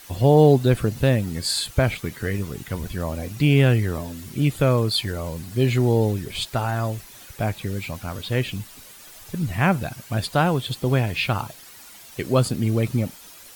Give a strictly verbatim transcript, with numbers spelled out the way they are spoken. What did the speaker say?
a whole different thing, especially creatively. You come with your own idea, your own ethos, your own visual, your style. Back to your original conversation. Didn't have that. My style was just the way I shot. It wasn't me waking up